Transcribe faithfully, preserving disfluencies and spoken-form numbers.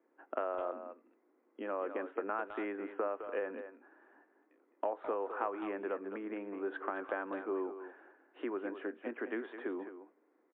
uh, you know, against the Nazis and stuff, and also how he ended up meeting this crime family who he was intro introduced to